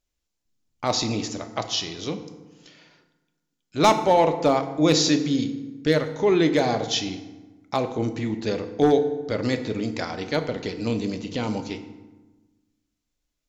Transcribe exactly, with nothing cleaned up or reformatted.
a sinistra acceso, la porta U S B per collegarci al computer o per metterlo in carica, perché non dimentichiamo che